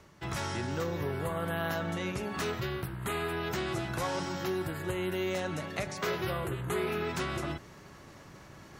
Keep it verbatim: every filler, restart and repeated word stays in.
You know the one I mean. According to this lady and the experts all agree.